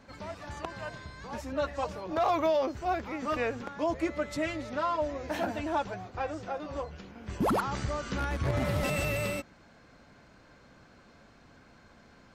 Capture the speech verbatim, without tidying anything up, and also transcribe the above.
This is not possible. No goals, fucking shit. Goalkeeper changed now. Something happened. I don't. I don't know. I've got my